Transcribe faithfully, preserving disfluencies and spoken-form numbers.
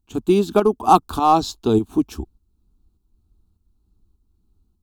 چھتیس گڑھُک اکھ خاص طائفہٕ چھُ۔